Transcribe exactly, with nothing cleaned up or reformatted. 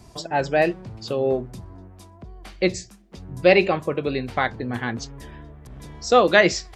as well, so it's very comfortable in fact in my hands. So guys,